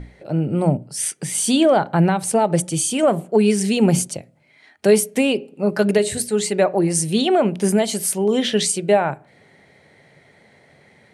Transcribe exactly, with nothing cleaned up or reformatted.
Ну, сила, она в слабости, сила в уязвимости. То есть ты, когда чувствуешь себя уязвимым, ты, значит, слышишь себя.